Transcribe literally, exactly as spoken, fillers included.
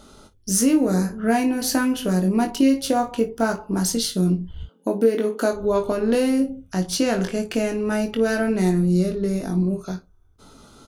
Ziwa Rhino Sanctuary ma tye cok ki pak ma Cicon obedo ka gwoko lee acel keken ma itwero neno iye lee amuka.